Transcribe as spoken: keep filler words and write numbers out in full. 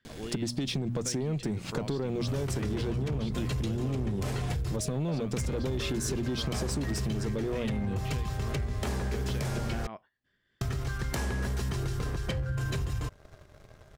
Обеспечены пациенты, которые нуждаются в ежедневном их применении. В основном это страдающие сердечно-сосудистыми заболеваниями.